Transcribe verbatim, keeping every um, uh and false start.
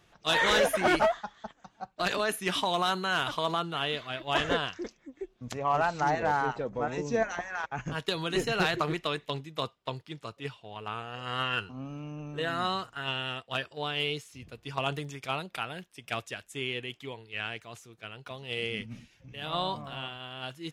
我我是我我是荷蘭啊，荷蘭嚟，我我啦，唔是荷蘭嚟啦，馬來西亞嚟啦，啊對，馬來西亞嚟，當啲當當啲當當見到啲荷蘭，嗯，然後啊，我我是到啲荷蘭定住教人教人一教只隻你叫王爺告訴教人講嘅，然後啊，啲